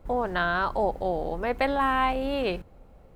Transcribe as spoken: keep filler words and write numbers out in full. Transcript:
โอ้นะโอ้โอ้ไม่เป็นไร